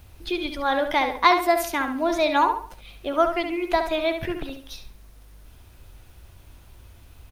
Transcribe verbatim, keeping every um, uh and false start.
L'étude du droit local alsacien-mosellan est reconnue d'intérêt public.